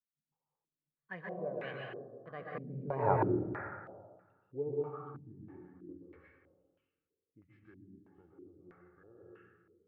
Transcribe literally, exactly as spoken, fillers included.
I hope you are well, and I pray that you are happy. Welcome to